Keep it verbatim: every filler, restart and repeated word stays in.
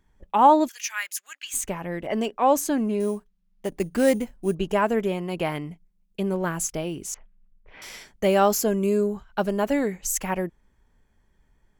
all of the tribes would be scattered, and they also knew that the good would be gathered in again in the last days. They also knew of another scattered